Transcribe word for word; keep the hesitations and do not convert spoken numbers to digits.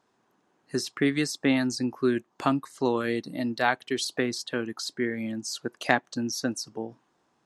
His previous bands include Punk Floyd and Doctor Spacetoad Experience with Captain Sensible.